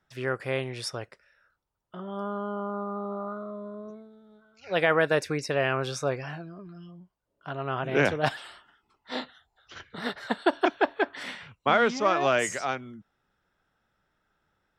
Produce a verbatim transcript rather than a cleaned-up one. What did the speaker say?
If you're okay and you're just like, uh... like I read that tweet today and I was just like, I don't know. I don't know how to answer yeah. that. My response, yes. like, on